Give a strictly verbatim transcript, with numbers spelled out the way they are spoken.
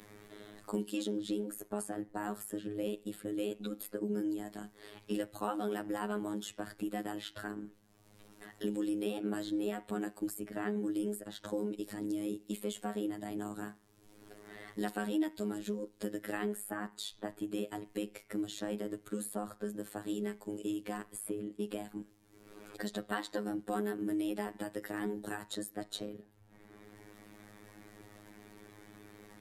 Conquijang jinx, passa al pauch se gelé i flelé duts de unganjada, i la provan la blava monch partida dal stram. Le muliné imaginea pona cum si gran mulins a strom i craniei i fes farina dainora. La farina tomaju te de gran sac dat ide al pec che masceida de plus sortes de farina cun ega, sel i germ. Questa pasta van pona moneda da de gran braccias da cel.